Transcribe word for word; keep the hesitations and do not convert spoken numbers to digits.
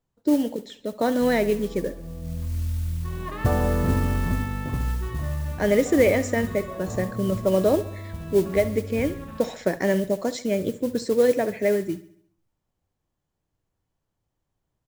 وما كنتش متوقعه ان هو يعجبني كده. انا لسه ضايقاه السنه اللي فاتت مثلا، كنا في رمضان وبجد كان تحفه. انا متوقعتش يعني ايه فول بالسجق يطلع بالحلاوه دي.